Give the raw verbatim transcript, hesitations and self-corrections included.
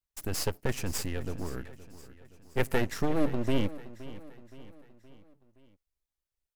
the sufficiency of the Word. If they truly believe